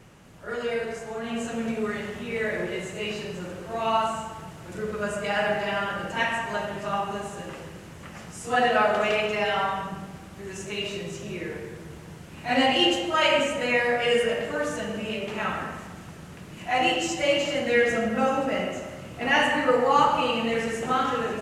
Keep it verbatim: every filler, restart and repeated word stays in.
Earlier this morning, some of you were in here and we did Stations of the Cross. A group of us gathered down at the tax collector's office and sweated our way down through the stations here. And at each place there is a person being counted. At each station there's a moment. And as we were walking, and there's this mantra that